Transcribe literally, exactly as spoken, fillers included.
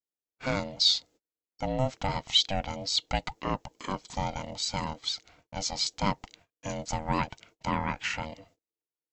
Hence, the move to have students pick up after themselves is a step in the right direction.